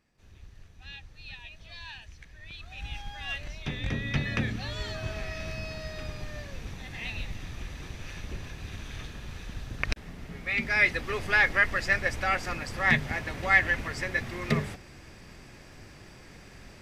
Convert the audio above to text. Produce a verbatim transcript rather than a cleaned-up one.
Guys, the blue flag represents the stars on the stripe, and the white represents the true north.